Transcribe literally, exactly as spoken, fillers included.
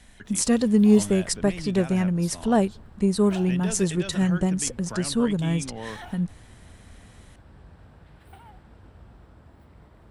Instead of the news they expected of the enemy's flight, these orderly masses returned thence as disorganized and